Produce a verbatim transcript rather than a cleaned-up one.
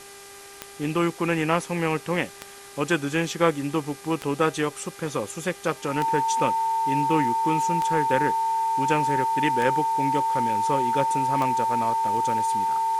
인도 육군은 이날 성명을 통해 어제 늦은 시각 인도 북부 도다 지역 숲에서 수색작전을 펼치던 인도 육군 순찰대를 무장 세력들이 매복 공격하면서 이 같은 사망자가 나왔다고 전했습니다.